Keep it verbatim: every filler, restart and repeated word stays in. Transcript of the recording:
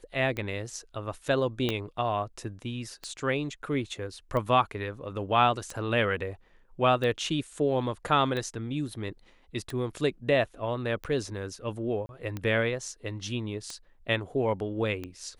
agonies of a fellow being are to these strange creatures provocative of the wildest hilarity, while their chief form of commonest amusement is to inflict death on their prisoners of war in various, ingenious, and horrible ways.